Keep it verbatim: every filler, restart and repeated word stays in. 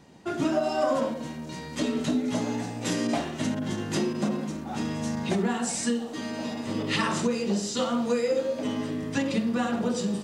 Here I sit, halfway to somewhere, thinking about what's in